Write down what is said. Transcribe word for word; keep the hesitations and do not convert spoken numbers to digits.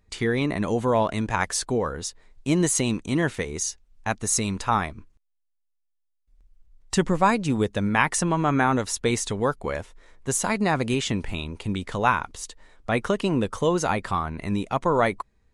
Tyrian and overall impact scores in the same interface at the same time. To provide you with the maximum amount of space to work with, the side navigation pane can be collapsed by clicking the close icon in the upper right corner.